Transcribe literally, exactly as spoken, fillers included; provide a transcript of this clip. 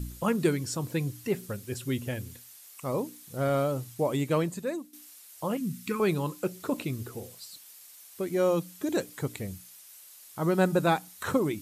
I'm doing something different this weekend. Oh? Uh, what are you going to do? I'm going on a cooking course. But you're good at cooking. I remember that curry